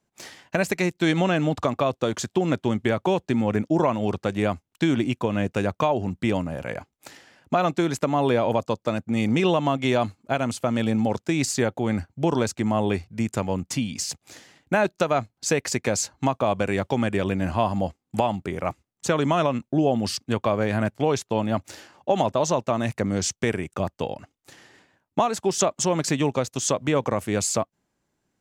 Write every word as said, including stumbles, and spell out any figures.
Hänestä kehittyi monen mutkan kautta yksi tunnetuimpia koottimuodin uranuurtajia, tyyli-ikoneita ja kauhun pioneereja. Mailan tyylistä mallia ovat ottaneet niin Milla Magia, Addams Familyn Morticia kuin burleskimalli Dita Von Teese. Näyttävä, seksikäs, makaberi ja komediallinen hahmo, vampyyrä. Se oli Mailan luomus, joka vei hänet loistoon ja omalta osaltaan ehkä myös perikatoon. Maaliskuussa suomeksi julkaistussa biografiassa